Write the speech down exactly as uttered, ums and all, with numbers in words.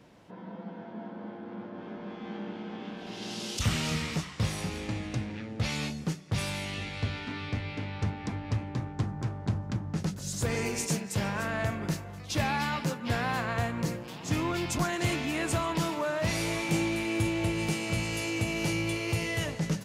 Space and time, child of nine, two and twenty years on the way.